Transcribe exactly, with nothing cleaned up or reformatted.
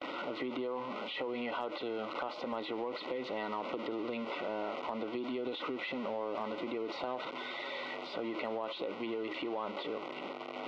a video showing you how to customize your workspace, and I'll put the link uh, on the video description or on the video itself, so you can watch that video if you want to.